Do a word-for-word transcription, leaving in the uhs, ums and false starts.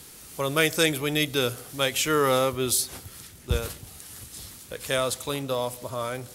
One of the main things we need to make sure of is that that cow is cleaned off behind.